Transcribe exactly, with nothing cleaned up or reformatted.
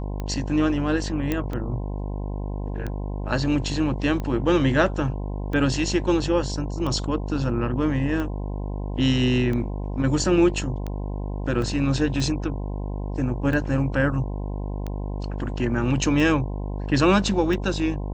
sí he tenido animales en mi vida, pero eh, hace muchísimo tiempo. Y, bueno, mi gata, pero sí, sí he conocido bastantes mascotas a lo largo de mi vida y me gustan mucho, pero sí, no sé, yo siento que no podría tener un perro porque me da mucho miedo. Quizá una chihuahuita sí,